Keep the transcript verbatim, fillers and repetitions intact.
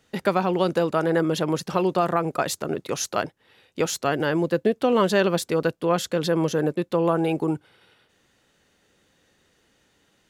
ehkä vähän luonteeltaan enemmän semmoiset, että halutaan rankaista nyt jostain, jostain näin. Mutta nyt ollaan selvästi otettu askel semmoiseen, että nyt ollaan niin kuin